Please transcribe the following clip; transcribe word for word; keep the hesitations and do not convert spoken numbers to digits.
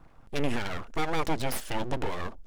Anyhow, the latter just found the ball.